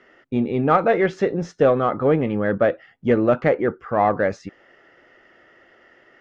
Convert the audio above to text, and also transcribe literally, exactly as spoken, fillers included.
In, in not that you're sitting still, not going anywhere, but you look at your progress.